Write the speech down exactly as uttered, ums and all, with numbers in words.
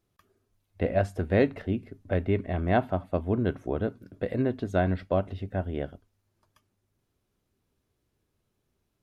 Der Erste Weltkrieg, bei dem er mehrfach verwundet wurde, beendete seine sportliche Karriere.